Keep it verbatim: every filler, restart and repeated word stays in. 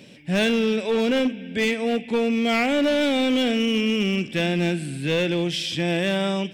هل أنبئكم على من تنزل الشياطين